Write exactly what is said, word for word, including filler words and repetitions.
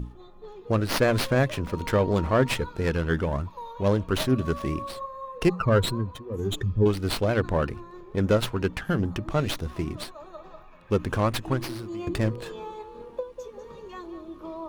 wanted satisfaction for the trouble and hardship they had undergone while in pursuit of the thieves. Kit Carson and two others composed this latter party, and thus were determined to punish the thieves, let the consequences of the attempt